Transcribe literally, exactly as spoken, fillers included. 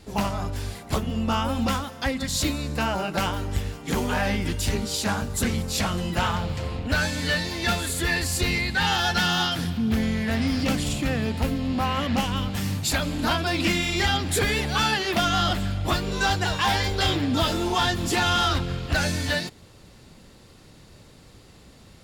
花，彭妈妈爱着习大大，有爱的天下最强大。男人要学习大大，女人要学彭妈妈，像他们一样去爱吧，温暖的爱能暖万家。男人。